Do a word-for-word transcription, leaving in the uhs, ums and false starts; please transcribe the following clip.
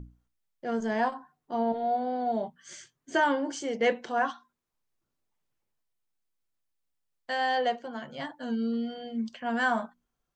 여자야? 어, 그 사람 혹시 래퍼야? 에, 래퍼는 아니야? 음, 그러면